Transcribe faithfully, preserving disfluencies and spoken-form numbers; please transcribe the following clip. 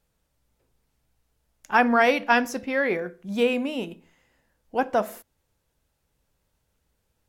I'm right, I'm superior. Yay me. What the f-